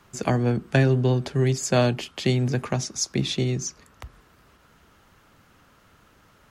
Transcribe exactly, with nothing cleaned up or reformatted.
Tools are available to research genes across species.